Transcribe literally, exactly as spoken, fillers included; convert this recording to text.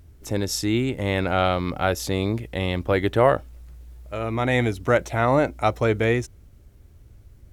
Tennessee, and um, I sing and play guitar. Uh, my name is Brett Talent. I play bass.